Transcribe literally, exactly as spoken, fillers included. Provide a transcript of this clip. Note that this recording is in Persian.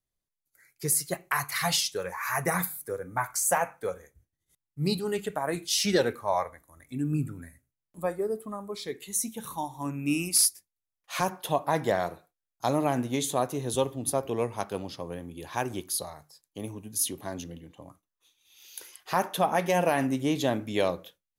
کسی که آتش داره، هدف داره، مقصد داره، میدونه که برای چی داره کار میکنه، اینو میدونه. و یادتونم باشه کسی که خواهان نیست، حتی اگر الان رانندگیش ساعتی هزار و پانصد دلار حق مشاوره میگیره هر یک ساعت، یعنی حدود سی و پنج میلیون تومان، حتی اگر رانندگی جم بیاد